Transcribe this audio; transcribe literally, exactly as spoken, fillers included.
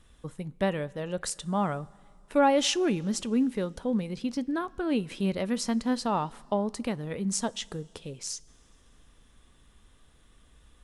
will think better of their looks tomorrow, for I assure you Mister Wingfield told me that he did not believe he had ever sent us off altogether in such good case.